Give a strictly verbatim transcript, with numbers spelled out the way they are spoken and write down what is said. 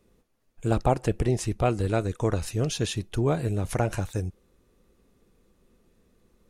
La parte principal de la decoración se sitúa en la franja central.